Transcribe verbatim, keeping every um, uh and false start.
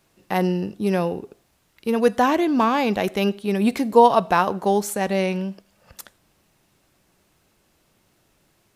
And, you know, you know, with that in mind, I think, you know, you could go about goal setting